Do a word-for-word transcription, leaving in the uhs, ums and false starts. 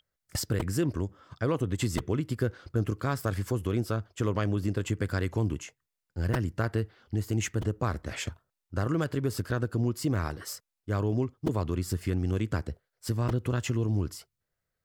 Spre exemplu, ai luat o decizie politică pentru că asta ar fi fost dorința celor mai mulți dintre cei pe care îi conduci. În realitate, nu este nici pe departe așa. Dar lumea trebuie să creadă că mulțimea a ales, iar omul nu va dori să fie în minoritate, se va alătura celor mulți.